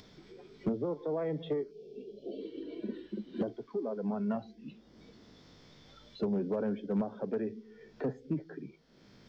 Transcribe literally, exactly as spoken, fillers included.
زه ورته وایم چې دلته ټول عالمان ناست دي. زه امیدواره یم چې د ما خبرې تصدیق کړي.